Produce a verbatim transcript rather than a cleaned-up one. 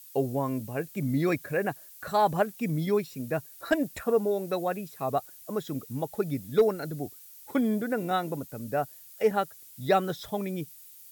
ꯑꯋꯥꯡ ꯚꯥꯔꯠꯀꯤ ꯃꯤꯑꯣꯏ ꯈꯔꯅ ꯈꯥ ꯚꯥꯔꯠꯀꯤ ꯃꯤꯑꯣꯏꯁꯤꯡꯗ ꯍꯟꯊꯕ ꯃꯑꯣꯡꯗ ꯋꯥꯔꯤ ꯁꯥꯕ ꯑꯃꯁꯨꯡ ꯃꯈꯣꯏꯒꯤ ꯂꯣꯟ ꯑꯗꯨꯕꯨ ꯍꯨꯟꯗꯨꯅ ꯉꯥꯡꯕ ꯃꯇꯝꯗ ꯑꯩꯍꯥꯛ ꯌꯥꯝꯅ ꯁꯥꯎꯅꯤꯡꯉꯤ꯫